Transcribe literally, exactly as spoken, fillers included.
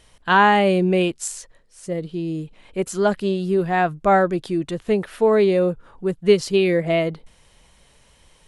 "Aye, mates," said he, "it's lucky you have barbecue to think for you with this here head."